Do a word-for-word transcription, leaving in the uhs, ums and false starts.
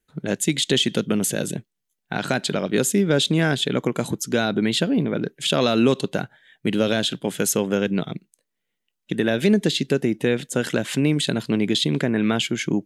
להציג שתי שיטות בנושא הזה. האחת של הרב יוסי והשנייה שלא כל כך הוצגה במישרין, אבל אפשר להעלות אותה מדבריה של פרופסור ורד נועם. כדי להבין את השיטות היטב צריך להפנים שאנחנו ניגשים כאן אל משהו שהוא